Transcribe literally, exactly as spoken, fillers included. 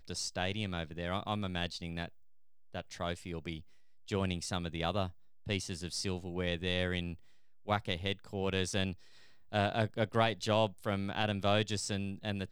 Optus Stadium over there. I, I'm imagining that that trophy will be joining some of the other pieces of silverware there in W A C A headquarters, and uh, a, a great job from Adam Voges and, and the